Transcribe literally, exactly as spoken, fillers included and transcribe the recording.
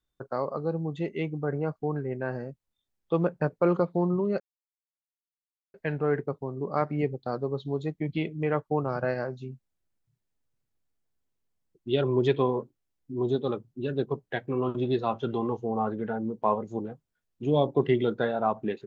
बताओ, अगर मुझे एक बढ़िया फोन लेना है तो मैं एप्पल का फोन लूं या एंड्रॉइड का फोन लूं? आप ये बता दो बस मुझे, क्योंकि मेरा फोन आ रहा है आज ही। यार मुझे तो मुझे तो लग यार देखो, टेक्नोलॉजी के हिसाब से दोनों फोन आज के टाइम में पावरफुल है। जो आपको ठीक लगता है यार आप ले सकते